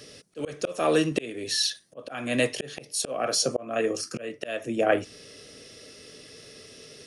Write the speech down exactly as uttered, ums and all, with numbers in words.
Dywedodd Alun Davies fod angen edrych eto ar y safonau wrth greu deddf iaith.